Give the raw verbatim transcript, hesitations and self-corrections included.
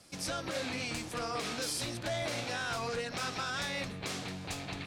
Some relief from the scenes playing out in my mind.